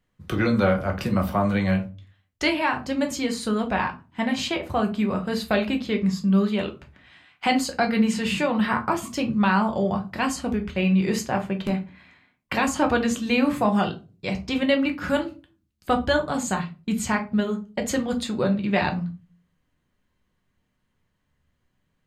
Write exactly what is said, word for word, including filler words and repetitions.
På grund av klimatforandringer. Det her, det er Mathias Søderberg. Han er chefrådgiver hos Folkekirkens Nødhjælp. Hans organisation har også tænkt meget over græshoppeplagen i Østafrika. Græshoppernes leveforhold, ja, de vil nemlig kun forbedre sig i takt med, at temperaturen i verden